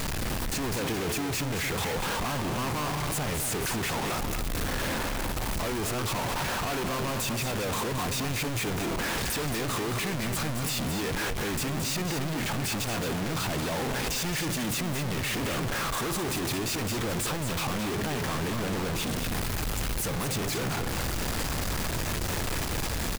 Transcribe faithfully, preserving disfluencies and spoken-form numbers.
就在这个揪心的时候，阿里巴巴再次出手了。二月三号，阿里巴巴旗下的盒马鲜生宣布，将联合知名餐饮企业北京鲜炖日常旗下的云海肴、新世纪青年饮食等，合作解决现阶段餐饮行业待岗人员的问题。怎么解决呢？